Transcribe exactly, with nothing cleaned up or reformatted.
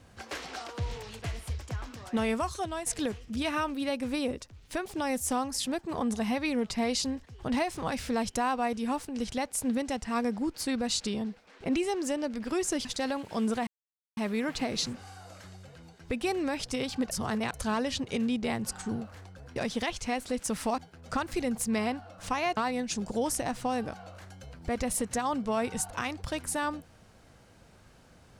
Neue Woche, neues Glück. Wir haben wieder gewählt. Fünf neue Songs schmücken unsere Heavy Rotation und helfen euch vielleicht dabei, die hoffentlich letzten Wintertage gut zu überstehen. In diesem Sinne begrüße ich die Stellung unserer Heavy Rotation. Beginnen möchte ich mit so einer australischen Indie-Dance-Crew, die euch recht herzlich sofort Confidence Man feiert Australien schon große Erfolge. Better Sit Down Boy ist einprägsam,